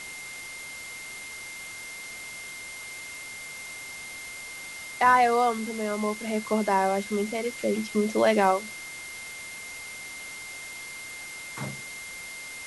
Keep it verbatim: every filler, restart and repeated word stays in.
Ah, eu amo também o Amor pra Recordar. Eu acho muito interessante, muito legal.